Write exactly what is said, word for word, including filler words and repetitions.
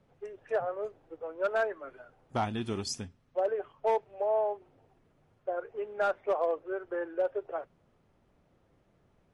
که هنوز به دنیا نیومدن. بله درسته. ولی خب ما در این نسل حاضر به علت